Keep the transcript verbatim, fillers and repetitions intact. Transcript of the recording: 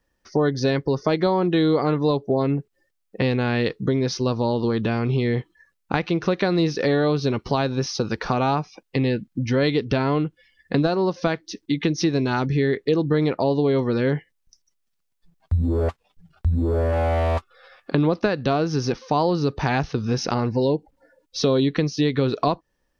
For example, if I go into envelope one and I bring this level all the way down here, I can click on these arrows and apply this to the cutoff, and it drag it down, and that'll affect, you can see the knob here, it'll bring it all the way over there. And what that does is it follows the path of this envelope. So you can see it goes up